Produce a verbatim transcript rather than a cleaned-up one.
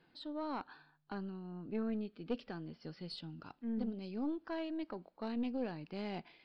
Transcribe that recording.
最初はあの病院に行ってできたんですよ、セッションが。うん、でもね、よんかいめかごかいめぐらいで